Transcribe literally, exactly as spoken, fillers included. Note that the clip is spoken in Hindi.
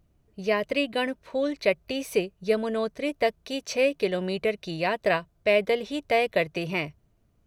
यात्रीगण फूलचट्टी से यमुनोत्री तक की छह किलोमीटर की यात्रा पैदल ही तय करते हैं.